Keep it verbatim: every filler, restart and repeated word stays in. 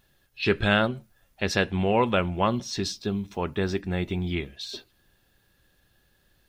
Japan has had more than one system for designating years.